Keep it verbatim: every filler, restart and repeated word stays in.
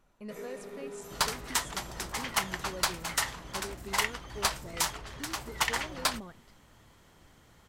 In the first place, don't be slack in anything you are doing, whether it be work or play. Use with all your might.